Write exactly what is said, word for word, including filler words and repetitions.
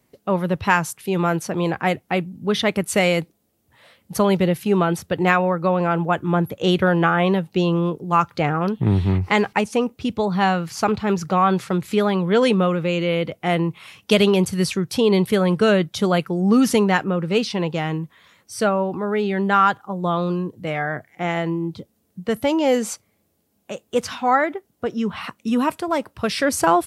over the past few months. I mean, I I wish I could say it, it's only been a few months, but now we're going on, what, month eight or nine of being locked down. Mm-hmm. And I think people have sometimes gone from feeling really motivated and getting into this routine and feeling good to like losing that motivation again. So, Marie, you're not alone there. And the thing is, it's hard, but you ha- you have to like push yourself